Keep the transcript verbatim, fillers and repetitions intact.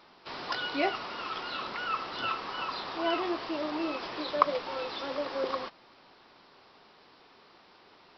Yeah? Yeah, I didn't feel me. Because I don't want to